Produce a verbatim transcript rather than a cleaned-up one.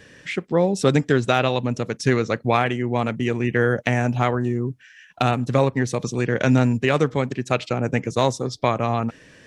role. So I think there's that element of it too, is like, why do you want to be a leader and how are you um, developing yourself as a leader? And then the other point that you touched on, I think is also spot on.